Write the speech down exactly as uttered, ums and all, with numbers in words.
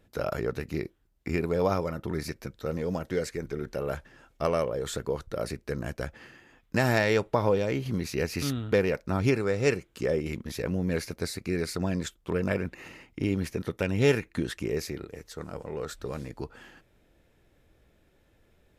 Jotenkin hirveän vahvana tuli sitten tuota, niin oma työskentely tällä alalla, jossa kohtaa sitten näitä, nämä ei ole pahoja ihmisiä, siis mm. periaatteessa nämä on hirveän herkkiä ihmisiä. Mun mielestä tässä kirjassa mainistu tulee näiden ihmisten tota, niin herkkyyskin esille, että se on aivan loistava niin kuin